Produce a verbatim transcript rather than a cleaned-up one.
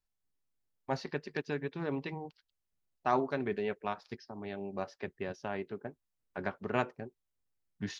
Masih kecil-kecil gitu yang penting tahu kan bedanya plastik sama yang basket biasa itu kan, agak berat kan. Dus